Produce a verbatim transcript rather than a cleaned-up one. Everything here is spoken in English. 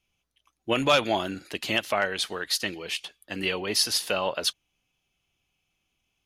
One by one, the campfires were extinguished, and the oasis fell as